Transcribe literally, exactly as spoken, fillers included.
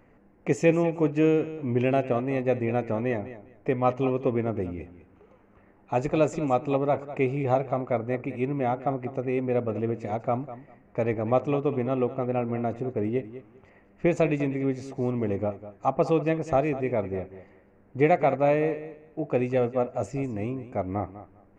ਕਿਸੇ ਨੂੰ ਕੁਝ ਮਿਲਣਾ ਚਾਹੁੰਦੇ ਹਾਂ ਜਾਂ ਦੇਣਾ ਚਾਹੁੰਦੇ ਹਾਂ ਤੇ ਮਤਲਬ ਤੋਂ ਬਿਨਾਂ ਦਈਏ। ਅੱਜ ਕੱਲ੍ਹ ਅਸੀਂ ਮਤਲਬ ਰੱਖ ਕੇ ਹੀ ਹਰ ਕੰਮ ਕਰਦੇ ਹਾਂ ਕਿ ਇਹਨੂੰ ਮੈਂ ਆਹ ਕੰਮ ਕੀਤਾ ਤੇ ਇਹ ਮੇਰਾ ਬਦਲੇ ਵਿੱਚ ਆਹ ਕੰਮ ਕਰੇਗਾ। ਮਤਲਬ ਤੋਂ ਬਿਨਾਂ ਲੋਕਾਂ ਦੇ ਨਾਲ ਮਿਲਣਾ ਸ਼ੁਰੂ ਕਰੀਏ, ਫਿਰ ਸਾਡੀ ਜ਼ਿੰਦਗੀ ਵਿੱਚ ਸਕੂਨ ਮਿਲੇਗਾ। ਆਪਾਂ ਸੋਚਦੇ ਹਾਂ ਕਿ ਸਾਰੇ ਇੱਦਾਂ ਕਰਦੇ ਆ, ਜਿਹੜਾ ਕਰਦਾ ਹੈ ਉਹ ਕਰੀ ਜਾਵੇ, ਪਰ ਅਸੀਂ ਨਹੀਂ ਕਰਨਾ।